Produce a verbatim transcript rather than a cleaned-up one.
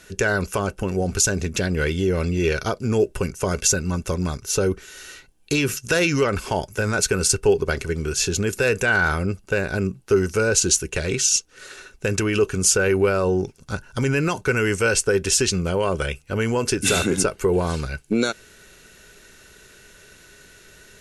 down five point one percent in January year on year, up zero point five percent month on month. So if they run hot, then that's going to support the Bank of England decision. If they're down, they're, and the reverse is the case, then do we look and say, well, I mean, they're not going to reverse their decision, though, are they? I mean, once it's up, it's up for a while now. No.